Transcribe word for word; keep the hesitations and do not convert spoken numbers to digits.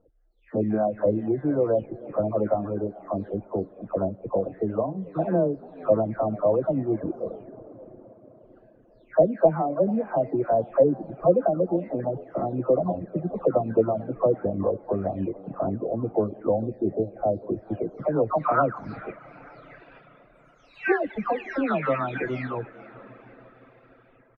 مدیریت های یه جور رو رسید میکنم حالا در مورد کانتکست و مثلا سکاوت تهران من کارم کام کاوت هم یه جور دارم ولی به حقیقت یه حقیقت هایی بود حالا قبل اون قیمتی که من میکنم اون چیزی که خودم دلم میخواد جنگاز کل رنگت میکنم به اون پرسلام سیده هر کشتی که میخواد یکم فقط میشه چه اتفاقی که نظر من داریم رو